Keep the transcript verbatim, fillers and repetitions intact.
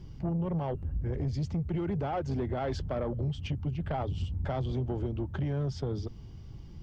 por normal. É, existem prioridades legais para alguns tipos de casos. Casos envolvendo crianças,